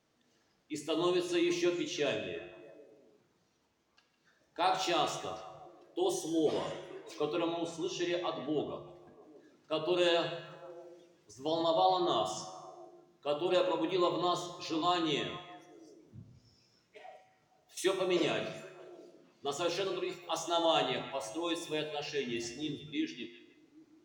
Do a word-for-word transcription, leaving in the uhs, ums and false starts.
И становится еще печальнее. Как часто то слово, которое мы услышали от Бога, которое взволновало нас, которое пробудило в нас желание все поменять, на совершенно других основаниях построить свои отношения с Ним, с ближним,